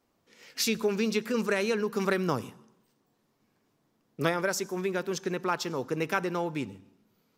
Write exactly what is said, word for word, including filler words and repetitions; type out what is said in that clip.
Și îi convinge când vrea El, nu când vrem noi. Noi am vrea să-i convingă atunci când ne place nouă, când ne cade nouă bine.